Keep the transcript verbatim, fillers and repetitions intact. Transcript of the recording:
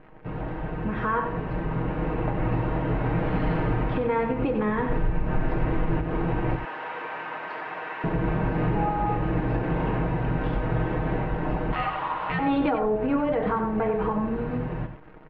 นะครับโอเคนะพี่ปิดนะอันนี้เดี๋ยวพี่ว่าเดี๋ยวทำไปพร้อม